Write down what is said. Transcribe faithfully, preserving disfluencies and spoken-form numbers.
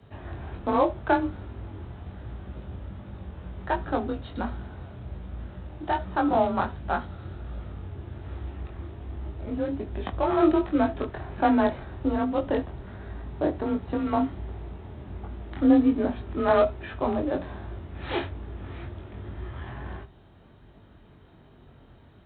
ровка, как обычно, до самого моста. Люди пешком идут, у нас тут фонарь не работает, поэтому темно, но видно, что народ пешком идет.